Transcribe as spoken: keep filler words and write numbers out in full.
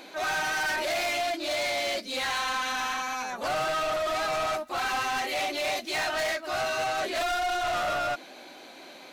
Парень дя, о, парень дя великою.